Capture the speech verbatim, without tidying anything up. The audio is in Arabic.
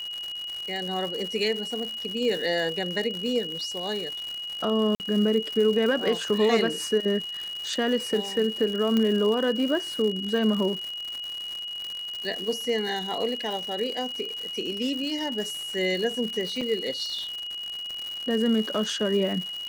يا نهار أبيض! أنتِ جايبة سمك كبير آآ جمبري كبير مش صغير. آه، جمبري كبير وجايباه آه، بقشره هو حلو. بس شال آه. سلسلة الرمل اللي ورا دي بس وزي ما هو. لأ بُصّي أنا هاقول لِك على طريقة ت تقليه بيها بس لازم تشيلي القشر. لازم يتقشّر يعني.